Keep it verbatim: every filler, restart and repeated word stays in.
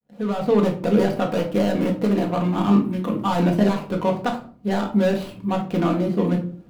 Hyvä suunnittelu ja strategia ja miettiminen varmaan on niin kuin aina se lähtökohta ja myös markkinoinnin suunnittelu